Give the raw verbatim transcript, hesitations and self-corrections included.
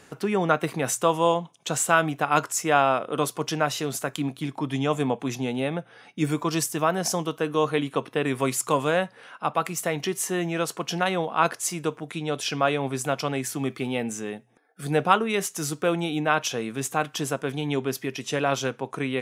Startują natychmiastowo, czasami ta akcja rozpoczyna się z takim kilkudniowym opóźnieniem i wykorzystywane są do tego helikoptery wojskowe, a Pakistańczycy nie rozpoczynają akcji, dopóki nie otrzymają wyznaczonej sumy pieniędzy. W Nepalu jest zupełnie inaczej, wystarczy zapewnienie ubezpieczyciela, że pokryje